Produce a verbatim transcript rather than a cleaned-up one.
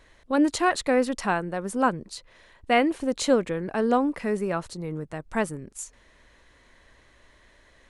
When the churchgoers returned, there was lunch. Then, for the children, a long, cosy afternoon with their presents.